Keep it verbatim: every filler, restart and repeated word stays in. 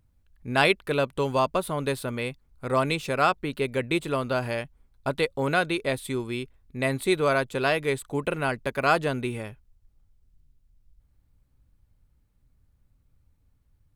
Night club ਤੋਂ ਵਾਪਸ ਆਉਂਦੇ ਸਮੇਂ ਰੌਨੀ ਸ਼ਰਾਬ ਪੀ ਕੇ ਗੱਡੀ ਚਲਾਉਂਦਾ ਹੈ ਅਤੇ ਉਨ੍ਹਾਂ ਦੀ ਐੱਸਯੂਵੀ ਨੈਂਸੀ ਦੁਆਰਾ ਚਲਾਏ ਗਏ ਸਕੂਟਰ ਨਾਲ ਟਕਰਾ ਜਾਂਦੀ ਹੈ।